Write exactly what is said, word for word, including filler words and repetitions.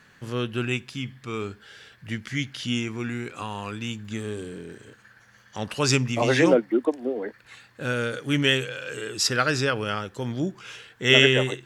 De l'équipe euh, du Puy qui évolue en Ligue, euh, en troisième division. En Régional deux, comme nous, oui. Euh, oui, mais euh, c'est la réserve, ouais, hein, comme vous. Et, réserve, oui.